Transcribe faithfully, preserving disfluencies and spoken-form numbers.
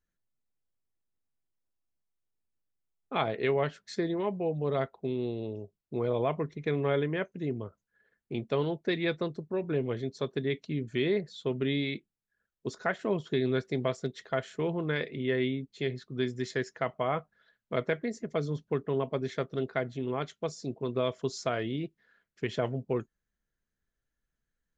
Ah, eu acho que seria uma boa morar com, com ela lá, porque querendo ou não, ela é minha prima. Então não teria tanto problema. A gente só teria que ver sobre os cachorros, porque nós tem bastante cachorro, né? E aí tinha risco deles deixar escapar. Eu até pensei em fazer uns portão lá para deixar trancadinho lá, tipo assim, quando ela fosse sair, fechava um portão